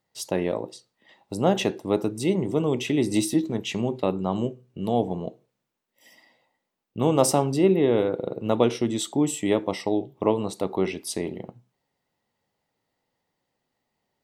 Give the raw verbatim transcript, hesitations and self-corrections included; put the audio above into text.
состоялось. Значит, в этот день вы научились действительно чему-то одному новому. Ну, на самом деле, на большую дискуссию я пошел ровно с такой же целью.